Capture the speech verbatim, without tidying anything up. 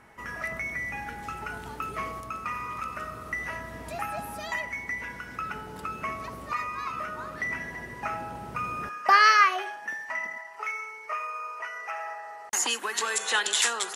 See what Johnny shows.